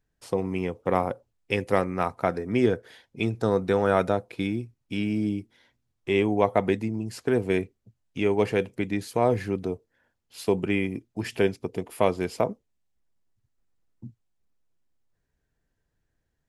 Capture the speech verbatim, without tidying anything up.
São minha para entrar na academia, então eu dei uma olhada aqui e eu acabei de me inscrever. E eu gostaria de pedir sua ajuda sobre os treinos que eu tenho que fazer, sabe?